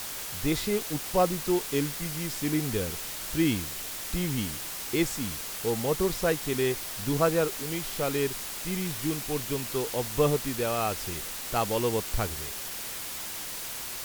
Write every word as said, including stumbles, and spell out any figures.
দেশে উৎপাদিত LPG cylinder, fridge, TV, AC ও মোটরসাইকেলে দুহাজার উনিশ সালের তিরিশ জুন পর্যন্ত অব্যাহতি দেওয়া আছে, তা বলবৎ থাকবে।